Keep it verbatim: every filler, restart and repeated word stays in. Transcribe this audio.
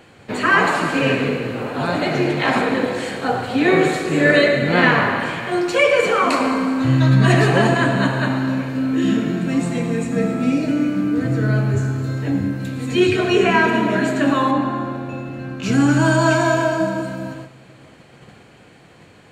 Intoxicated, authentic essence of pure spirit now. It'll take us home. Please sing this with me. The words are on this. Steve, can we have the words to home? Drive.